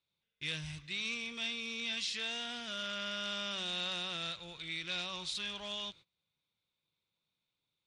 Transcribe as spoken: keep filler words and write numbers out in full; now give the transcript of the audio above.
يهدي من يشاء إلى صراط